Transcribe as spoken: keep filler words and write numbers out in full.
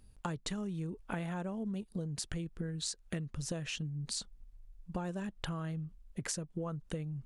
I tell you, I had all Maitland's papers and possessions. By that time, except one thing,